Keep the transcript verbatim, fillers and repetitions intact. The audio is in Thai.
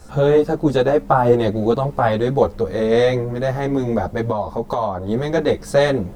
เฮ้ยถ้ากูจะได้ไปเนี่ยกูก็ต้องไปด้วยบทตัวเองไม่ได้ให้มึงแบบไปบอกเขาก่อนอย่างนี้แม่งก็เด็กเส้น